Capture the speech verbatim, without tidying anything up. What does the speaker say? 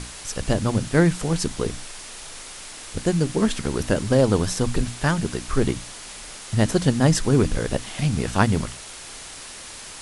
said that moment very forcibly. But then the worst of it was that Layla was so confoundedly pretty, and had such a nice way with her that hang me if I knew it.